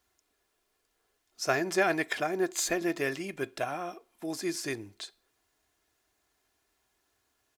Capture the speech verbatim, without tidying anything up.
Seien Sie eine kleine Zelle der Liebe da, wo Sie sind.